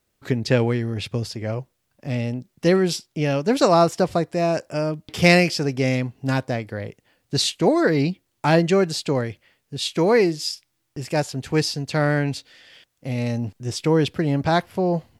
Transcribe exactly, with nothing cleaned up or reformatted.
couldn't tell where you were supposed to go. And there was, you know, there's a lot of stuff like that. Uh, mechanics of the game, not that great. The story, I enjoyed the story. The story is, it's got some twists and turns, and the story is pretty impactful.